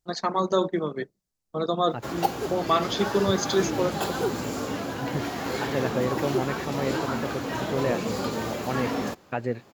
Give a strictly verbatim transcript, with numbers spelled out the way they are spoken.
মানে সামাল দাও কিভাবে? মানে তোমার আচ্ছা উম, কোনো মানসিক কোনো স্ট্রেস পড়ে না তো? আচ্ছা দেখো, এরকম অনেক সময় এরকম একটা পরিস্থিতি চলে আসে যে তোমার অনেক কাজের